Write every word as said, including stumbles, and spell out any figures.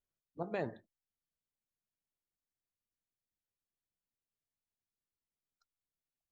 Va bene.